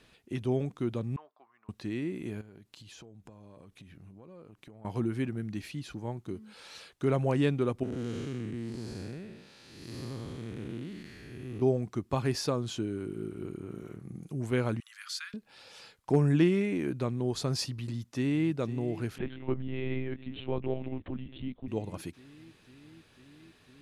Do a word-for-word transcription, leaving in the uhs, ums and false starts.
Et donc, dans nos communautés euh, qui sont pas, qui, voilà, qui ont à relever le même défi souvent que, mmh. que la moyenne de la population. Donc, par essence, euh, ouvert à l'universel, qu'on l'est dans nos sensibilités, dans nos réflexes premiers, qu'ils soient d'ordre politique ou d'ordre affectif.